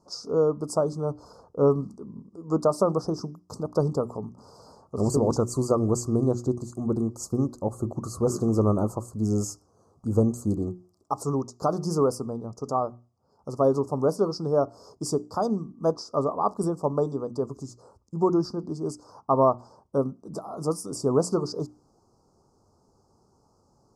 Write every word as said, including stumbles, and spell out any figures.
äh, bezeichne, ähm, wird das dann wahrscheinlich schon knapp dahinter kommen. Also da muss man auch dazu sagen, WrestleMania steht nicht unbedingt zwingend auch für gutes Wrestling, sondern einfach für dieses Event-Feeling. Absolut, gerade diese WrestleMania, total. Also weil so vom Wrestlerischen her ist hier kein Match, also abgesehen vom Main Event, der wirklich überdurchschnittlich ist, aber ähm, ansonsten ist hier wrestlerisch echt